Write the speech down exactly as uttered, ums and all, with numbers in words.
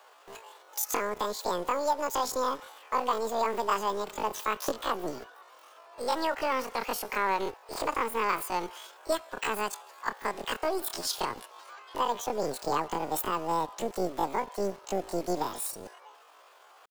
całą tę świętą i jednocześnie organizują wydarzenie, które trwa kilka dni. Ja nie ukrywam, że trochę szukałem i chyba tam znalazłem, jak pokazać obchody katolickich świąt. Darek Szubiński, autor wystawy Tutti Devoti, Tutti Diversi.